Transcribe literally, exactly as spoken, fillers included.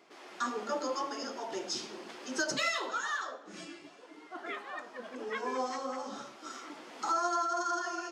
啊，我刚刚讲没有我白唱，伊做跳好。我爱。